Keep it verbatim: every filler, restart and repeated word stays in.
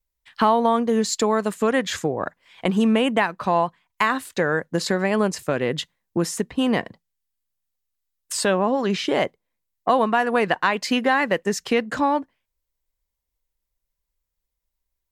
How long to store the footage for? And he made that call after the surveillance footage was subpoenaed. So, holy shit. Oh, and by the way, the I T guy that this kid called,